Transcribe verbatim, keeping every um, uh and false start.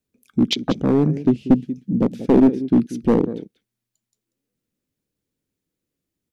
which apparently hid but failed to explode.